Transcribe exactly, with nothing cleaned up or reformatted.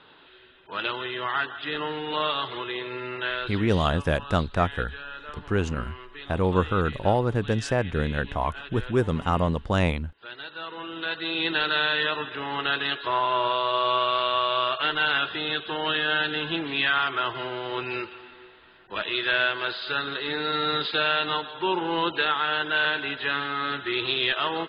He realized that Dunk Tucker, the prisoner, had overheard all that had been said during their talk with Witham out on the plain. وَإِذَا مَسَّ الْإِنسَانَ الضُّرُّ دَعَانَا لِجَنبِهِ أَوْ